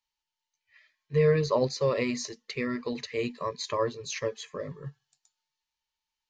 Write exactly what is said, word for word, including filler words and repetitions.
There is also a satirical take on Stars and Stripes Forever.